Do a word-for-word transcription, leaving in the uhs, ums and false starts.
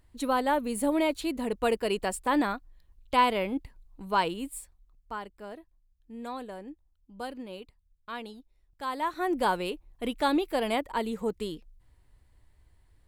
ज्वाला विझवण्याची धडपड करीत असताना, टॅरंट, वाईज, पार्कर, नॉलन, बर्नेट आणि कालाहान गावे रिकामी करण्यात आली होती.